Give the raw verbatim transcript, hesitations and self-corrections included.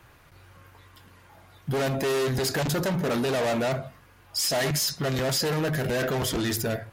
Durante el descanso temporal de la banda, Sykes planeó hacer una carrera como solista.